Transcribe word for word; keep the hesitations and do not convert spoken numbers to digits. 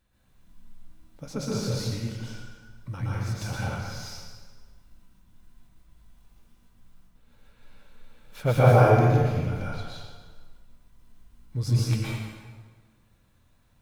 Was ist das Lied meines Tages? Verweile der Gegenwart. Musik